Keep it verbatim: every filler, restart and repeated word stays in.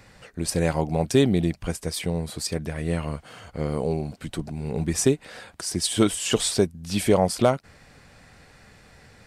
Le salaire a augmenté, mais les prestations sociales derrière euh, ont plutôt ont baissé. C'est sur, sur cette différence-là